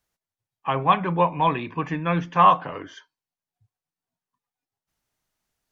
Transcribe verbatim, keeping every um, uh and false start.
I wonder what Molly put in those tacos?